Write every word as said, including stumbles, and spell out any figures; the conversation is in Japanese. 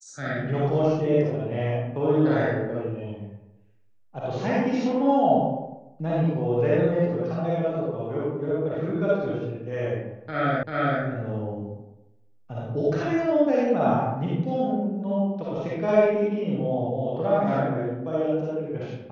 はい。旅行してとかね、そういうのはやっはい。ぱりね、あと最初の何こうゼロ年とか考え方とかをよ、やっぱりフル活用してて、はい。はい。あの、あのお金の問題、今、日本のとか世界的にももうトランプさんがいっぱいやっちゃってるから、